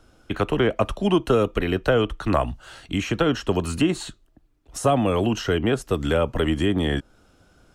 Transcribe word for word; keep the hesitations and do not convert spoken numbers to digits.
и которые откуда-то прилетают к нам и считают, что вот здесь самое лучшее место для проведения